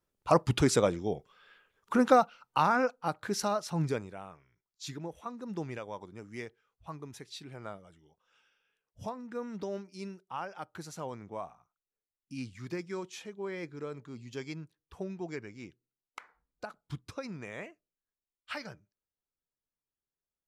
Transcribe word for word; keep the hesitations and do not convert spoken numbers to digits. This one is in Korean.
바로 붙어 있어가지고. 그러니까 알-아크사 성전이랑 지금은 황금돔이라고 하거든요. 위에 황금 색칠을 해놔가지고 황금돔인 알-아크사 사원과 이 유대교 최고의 그런 그 유적인 통곡의 벽이 딱 붙어 있네. 하여간